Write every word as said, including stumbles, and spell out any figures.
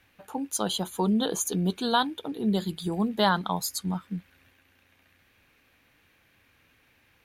Der Schwerpunkt solcher Funde ist im Mittelland und in der Region Bern auszumachen.